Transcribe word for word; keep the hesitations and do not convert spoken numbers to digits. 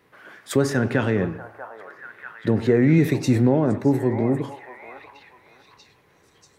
soit c'est un cas réel. Donc il y a eu effectivement un pauvre bougre